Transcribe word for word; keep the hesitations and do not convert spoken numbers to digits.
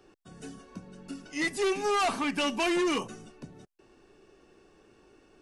Иди нахуй, долбоёб!